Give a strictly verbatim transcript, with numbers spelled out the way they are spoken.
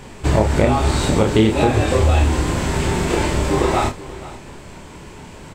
Oke, seperti itu.